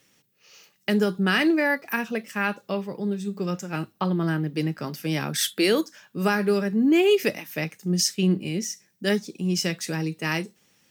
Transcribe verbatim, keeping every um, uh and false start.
En dat mijn werk eigenlijk gaat over onderzoeken wat er aan, allemaal aan de binnenkant van jou speelt. Waardoor het neveneffect misschien is dat je in je seksualiteit